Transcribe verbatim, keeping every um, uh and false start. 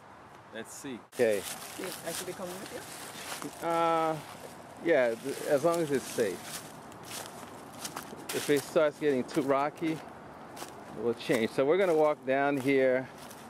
Let's see. Okay. I should be coming with you? Uh, yeah, as long as it's safe. If it starts getting too rocky, we'll change. So we're going to walk down here